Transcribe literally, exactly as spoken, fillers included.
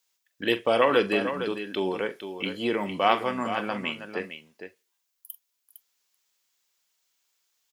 Le parole del dottore gli rombavano nella mente.